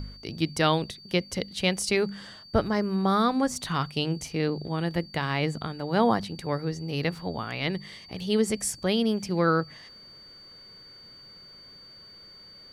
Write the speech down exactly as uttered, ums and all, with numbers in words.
you don't get a chance to. But my mom was talking to one of the guys on the whale watching tour who's Native Hawaiian, and he was explaining to her